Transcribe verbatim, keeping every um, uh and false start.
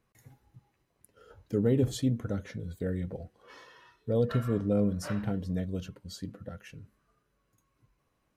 The rate of seed production is variable: relatively low and sometimes negligible seed production.